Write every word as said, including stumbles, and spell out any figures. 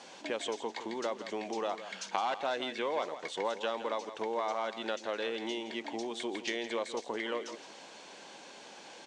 pia soko kuu la Bujumbura. Hata hivyo anakosoa jambo la kutoa ahadi na tarehe nyingi kuhusu ujenzi wa soko hilo